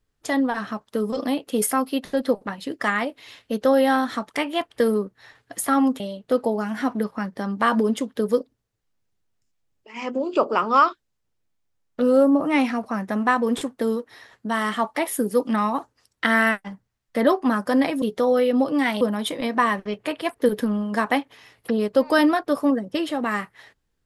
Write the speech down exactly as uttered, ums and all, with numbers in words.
chân và học từ vựng ấy, thì sau khi tôi thuộc bảng chữ cái thì tôi ờ, học cách ghép từ, xong thì tôi cố gắng học được khoảng tầm ba bốn chục từ vựng. Ba bốn chục lận á? Ừ, mỗi ngày học khoảng tầm ba bốn chục từ và học cách sử dụng nó. À, cái lúc mà cân nãy vì tôi mỗi ngày vừa nói chuyện với bà về cách ghép từ thường gặp ấy, thì tôi Ừ. quên mất tôi không giải thích cho bà.